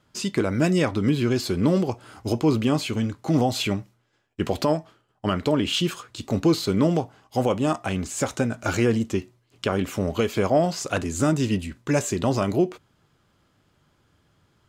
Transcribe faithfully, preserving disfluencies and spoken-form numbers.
aussi que la manière de mesurer ce nombre repose bien sur une convention. Et pourtant, en même temps, les chiffres qui composent ce nombre renvoient bien à une certaine réalité, car ils font référence à des individus placés dans un groupe